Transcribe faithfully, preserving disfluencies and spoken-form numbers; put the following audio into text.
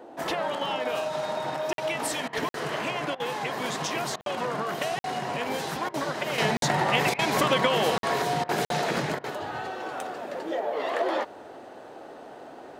Carolina. Dickinson couldn't handle it. It was just over her head and went through her hands and in for the goal.